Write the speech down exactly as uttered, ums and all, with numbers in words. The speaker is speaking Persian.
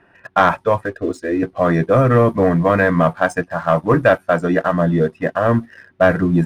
اهداف توسعه پایدار را به عنوان مبحث تحول در فضای عملیاتی امن بر روی